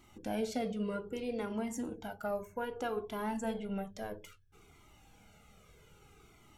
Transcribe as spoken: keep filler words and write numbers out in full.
utaisha Jumapili na mwezi utakaofuata utaanza Jumatatu.